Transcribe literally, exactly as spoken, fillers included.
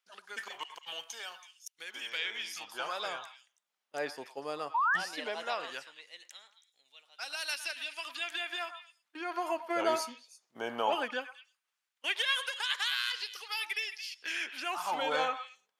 On peut pas monter, hein. Mais oui, bah oui, ils sont trop malins. Ah, ils sont trop malins. Ici, même là, regarde. Ah là, la salle, viens voir, viens, viens, viens. Viens voir un peu là. Mais non. Oh, regarde. Regarde. J'ai trouvé un glitch. Viens, on se met là.